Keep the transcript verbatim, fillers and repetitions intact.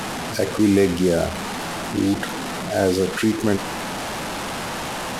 Aquilegia root as a treatment.